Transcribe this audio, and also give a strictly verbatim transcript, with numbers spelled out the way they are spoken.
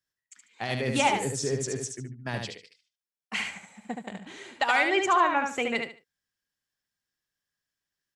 And it's, yes. it's, it's, it's magic. The only time I've seen it